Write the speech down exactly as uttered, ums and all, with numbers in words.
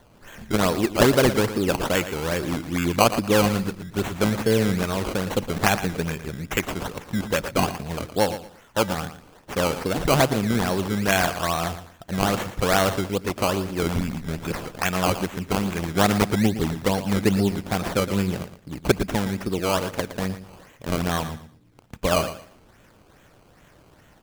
you know, everybody goes through that cycle, right? We, we're about to go on this adventure, and then all of a sudden something happens, and it, it takes us a few steps back, and we're like, whoa, hold on. So, so that's what happened to me. I was in that uh, analysis paralysis, what they call it. You know, you, you just analyze different things, and you want to make a move, but you don't make a move. You're kind of struggling. You know, you put the tone into the water type thing, and um, but